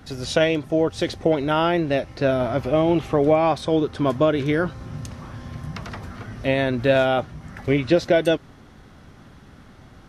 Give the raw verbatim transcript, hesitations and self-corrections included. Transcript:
This is the same Ford six point nine that uh, I've owned for a while. I sold it to my buddy here. And uh, we just got done